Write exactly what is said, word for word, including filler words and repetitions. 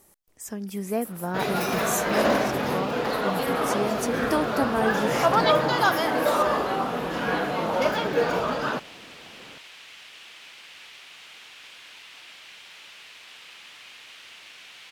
Sogn-Giusep va en pazienza con pazienza tutta mal gestita.